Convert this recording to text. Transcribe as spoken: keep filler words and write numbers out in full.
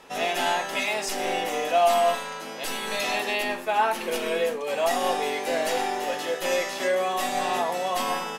and I can't speak it all. And even if I could, it would all be great. Put your picture on my wall.